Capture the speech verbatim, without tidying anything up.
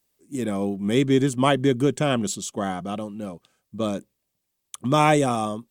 you know, maybe this might be a good time to subscribe. I don't know. But my um,